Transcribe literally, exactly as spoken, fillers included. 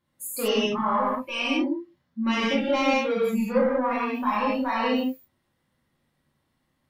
stem of ten multiplied with zero point five five